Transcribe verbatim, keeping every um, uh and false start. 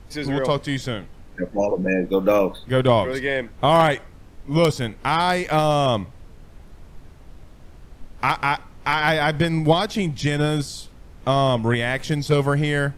We'll real. talk to you soon. No problem, man. Go Dogs. Go Dogs. Go the game. All right. Listen, I um, I I I I've been watching Jenna's um reactions over here.